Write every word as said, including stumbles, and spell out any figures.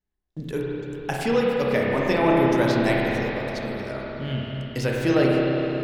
I feel like okay, one thing I want to address negatively about this movie, though, mm. is I feel like